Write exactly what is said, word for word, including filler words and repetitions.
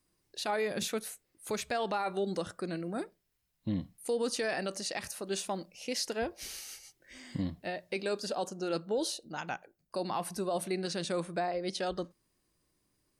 zou je een soort voorspelbaar wonder kunnen noemen. Hmm. Voorbeeldje, en dat is echt van, dus van gisteren. Hmm. Uh, ik loop dus altijd door dat bos. Nou, daar komen af en toe wel vlinders en zo voorbij, weet je wel. Dat,